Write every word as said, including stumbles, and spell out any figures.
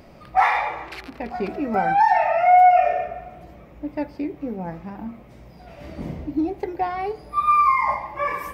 Look how cute you are. Look how cute you are, huh? You handsome guy?